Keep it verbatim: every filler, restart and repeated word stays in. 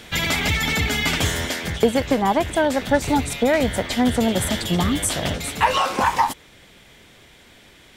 Is it genetics or is it personal experience that turns them into such monsters? I look like a